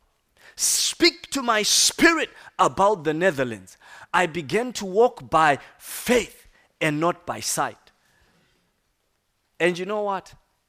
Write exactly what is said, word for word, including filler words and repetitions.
Speak to my spirit about the Netherlands. I began to walk by faith and not by sight. And you know what?